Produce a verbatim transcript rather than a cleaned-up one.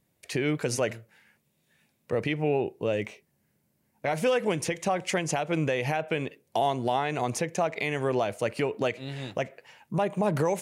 too. Cause like, bro, people like, I feel like when TikTok trends happen, they happen online on TikTok and in real life. Like you'll like, mm-hmm. like my, my girlfriend